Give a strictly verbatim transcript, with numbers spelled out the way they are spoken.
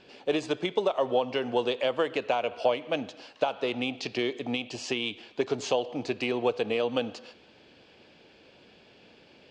It is the people that are wondering, will they ever get that appointment that they need to do, need to see the consultant to deal with an ailment